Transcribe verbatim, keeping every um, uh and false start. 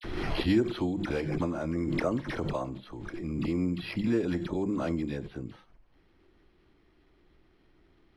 Hierzu trägt man einen Ganzkörperanzug, in dem viele Elektroden eingenäht sind.